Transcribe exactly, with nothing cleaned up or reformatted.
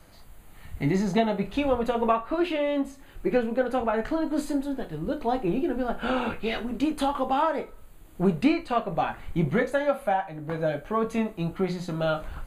And this is going to be key when we talk about Cushing's, because we're going to talk about the clinical symptoms that they look like, and you're going to be like, oh, yeah, we did talk about it. We did talk about it. It breaks down your fat and it breaks down your protein, increases the amount